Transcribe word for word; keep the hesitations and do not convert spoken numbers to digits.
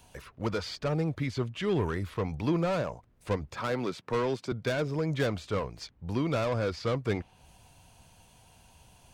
with a stunning piece of jewelry from Blue Nile. From timeless pearls to dazzling gemstones, Blue Nile has something